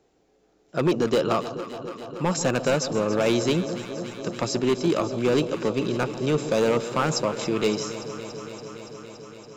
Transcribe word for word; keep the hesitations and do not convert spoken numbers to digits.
Amid the deadlock, more senators were raising the possibility of merely approving enough new federal funds for a few days.